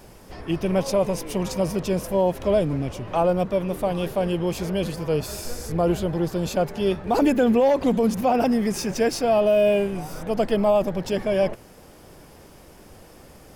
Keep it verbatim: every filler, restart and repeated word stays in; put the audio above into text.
I ten mecz trzeba teraz przełożyć na zwycięstwo w kolejnym meczu. Ale na pewno fajnie, fajnie było się zmierzyć tutaj z Mariuszem po drugiej stronie siatki. Mam jeden blok bądź dwa na nim, więc się cieszę, ale no takie mała to pociecha jak